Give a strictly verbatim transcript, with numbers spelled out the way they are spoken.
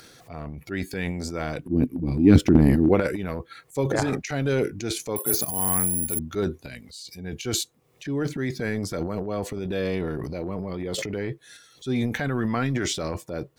um, three things that went well yesterday or whatever, you know, focusing, yeah. trying to just focus on the good things. And it's just two or three things that went well for the day or that went well yesterday. So you can kind of remind yourself that